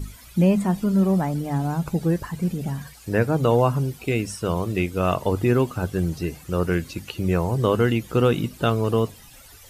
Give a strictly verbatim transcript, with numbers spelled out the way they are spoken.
내 자손으로 말미암아 복을 받으리라. 내가 너와 함께 있어 네가 어디로 가든지 너를 지키며 너를 이끌어 이 땅으로